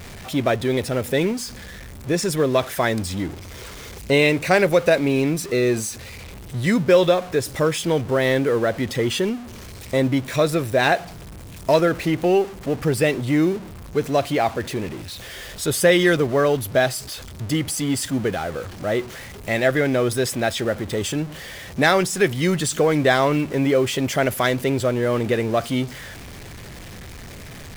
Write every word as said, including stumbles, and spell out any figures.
lucky by doing a ton of things, this is where luck finds you. And kind of what that means is you build up this personal brand or reputation, and because of that, other people will present you with lucky opportunities. So say you're the world's best deep sea scuba diver, right? And everyone knows this, and that's your reputation. Now, instead of you just going down in the ocean trying to find things on your own and getting lucky,